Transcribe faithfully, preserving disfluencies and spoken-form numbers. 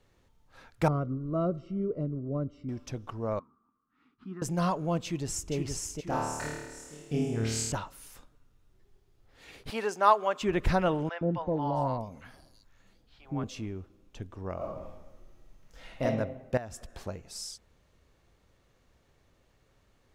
God loves you and wants you to grow. He does not want you to stay stuck in your stuff. He does not want you to kind of limp along. He wants you to grow. And the best place